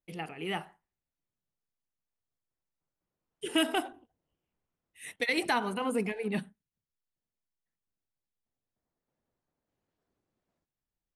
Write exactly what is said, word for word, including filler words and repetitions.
Es la realidad. Pero ahí estamos, estamos en camino.